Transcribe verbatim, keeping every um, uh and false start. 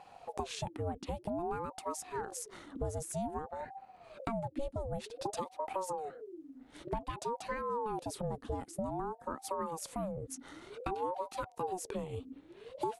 The ship who had taken the man to his house was a sea robber, and the people wished to take him prisoner. But getting timely notice from the clerks in the law courts who were his friends, and whom he kept in his pay, he